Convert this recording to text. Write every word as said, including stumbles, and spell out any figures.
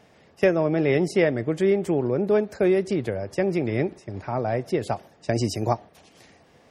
现在我们连线美国之音驻伦敦特约记者江静林，请他来介绍详细情况。